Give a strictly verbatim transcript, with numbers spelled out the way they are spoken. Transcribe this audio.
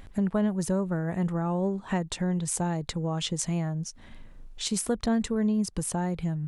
and when it was over and Raoul had turned aside to wash his hands, she slipped onto her knees beside him